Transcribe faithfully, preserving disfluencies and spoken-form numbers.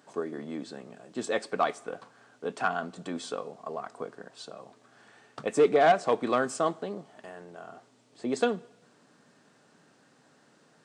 where you're using. It just expedites the, the time to do so a lot quicker. So that's it, guys. Hope you learned something, and uh, see you soon.